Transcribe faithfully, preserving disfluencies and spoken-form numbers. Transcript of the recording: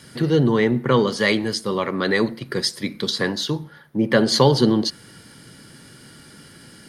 El mètode no empra les eines de l'hermenèutica stricto sensu, ni tan sols en un